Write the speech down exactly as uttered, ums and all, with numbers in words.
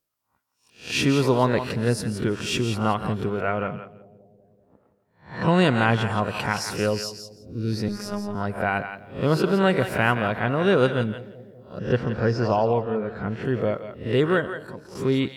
She was the one that convinced him to do it because she was not going to do it without him. I can only imagine how the cast feels losing someone like that. It must have been like a family. Like, I know they live in different places all over the country, but they were in complete